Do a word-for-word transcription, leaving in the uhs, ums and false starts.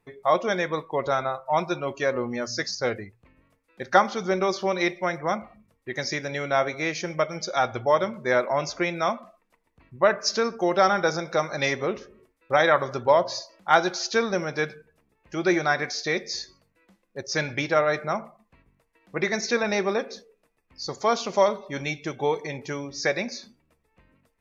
How to enable Cortana on the Nokia Lumia six thirty. It comes with Windows Phone eight point one. You can see the new navigation buttons at the bottom. They are on screen now. But still Cortana doesn't come enabled right out of the box, as it's still limited to the United States. It's in beta right now, but you can still enable it. So first of all, you need to go into settings.